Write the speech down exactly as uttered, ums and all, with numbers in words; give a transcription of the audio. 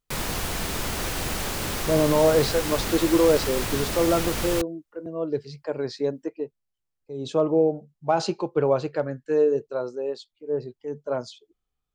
Bueno, no, ese, no estoy seguro de ese. El que yo estoy hablando fue de un premio Nobel de Física reciente que, que hizo algo básico, pero básicamente detrás de eso quiere decir que trans-